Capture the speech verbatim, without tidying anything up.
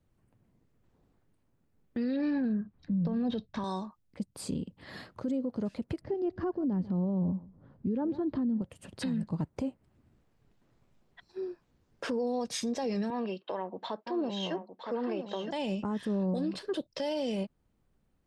음, 음, 너무 좋다. 그치. 그리고 그렇게 피크닉 하고 나서 유람선 타는 것도 좋지 않을 음, 것 같아? 그거 진짜 유명한 게 있더라고. 바토무슈? 그런 게 있던데 맞아. 엄청 좋대.